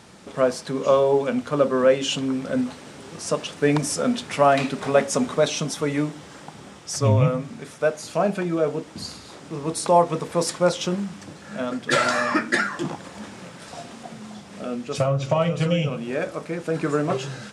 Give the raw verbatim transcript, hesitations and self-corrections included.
Prize two point oh and collaboration and such things, and trying to collect some questions for you. So mm-hmm. um, if that's fine for you, I would would start with the first question. And um, um, just sounds fine to me. Yeah. Okay. Thank you very much.